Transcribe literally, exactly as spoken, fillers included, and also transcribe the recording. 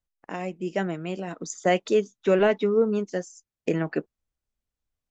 Ay, dígame, Mela, usted sabe que yo la ayudo mientras en lo que